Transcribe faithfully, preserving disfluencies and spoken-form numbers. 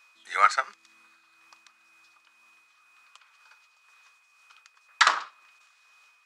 You want something?